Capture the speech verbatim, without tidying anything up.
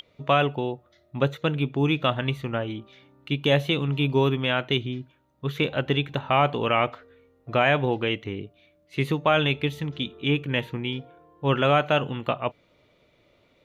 गोपाल को बचपन की पूरी कहानी सुनाई कि कैसे उनकी गोद में आते ही उसके अतिरिक्त हाथ और आँख गायब हो गए थे। शिशुपाल ने कृष्ण की एक न सुनी और लगातार उनका